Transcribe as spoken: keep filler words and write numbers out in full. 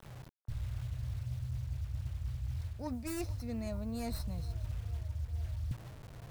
Убийственная внешность.